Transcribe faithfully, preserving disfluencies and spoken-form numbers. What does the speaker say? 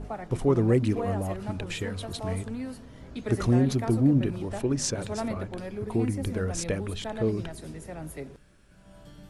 before the regular allotment of shares was made. The claims of the wounded were fully satisfied according to their established code.